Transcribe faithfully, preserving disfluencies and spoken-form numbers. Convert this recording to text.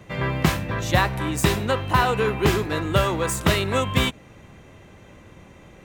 Jackie's in the powder room and Lois Lane will be